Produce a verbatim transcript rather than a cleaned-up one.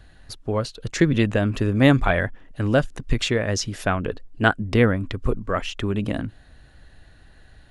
Borst attributed them to the vampire and left the picture as he found it, not daring to put brush to it again.